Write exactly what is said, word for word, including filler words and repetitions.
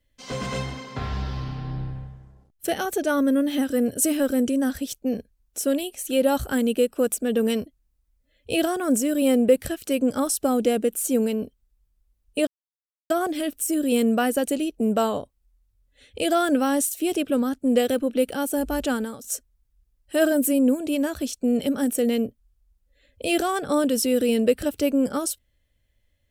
Verehrte Damen und Herren, Sie hören die Nachrichten. Zunächst jedoch einige Kurzmeldungen. Iran und Syrien bekräftigen Ausbau der Beziehungen. Iran hilft Syrien bei Satellitenbau. Iran weist vier Diplomaten der Republik Aserbaidschan aus. Hören Sie nun die Nachrichten im Einzelnen. Iran und Syrien bekräftigen Ausbau